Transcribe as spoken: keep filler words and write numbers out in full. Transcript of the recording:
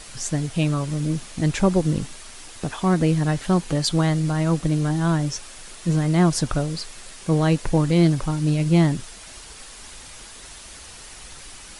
then came over me and troubled me, but hardly had I felt this when, by opening my eyes, as I now suppose, the light poured in upon me again.